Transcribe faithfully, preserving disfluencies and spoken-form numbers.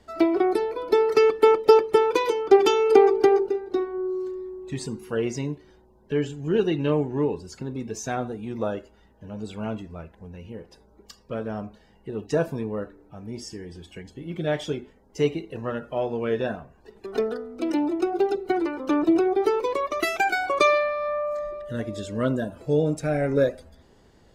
Do some phrasing. There's really no rules. It's going to be the sound that you like and others around you like when they hear it. But um, it'll definitely work on these series of strings. But you can actually take it and run it all the way down. And I can just run that whole entire lick